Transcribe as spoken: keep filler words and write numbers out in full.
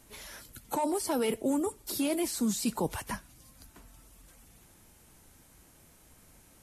¿Cómo saber uno quién es un psicópata?